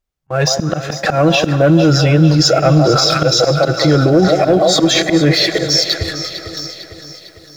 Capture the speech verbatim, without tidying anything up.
Die meisten afrikanischen Länder sehen dies anders, weshalb der Dialog auch so schwierig ist.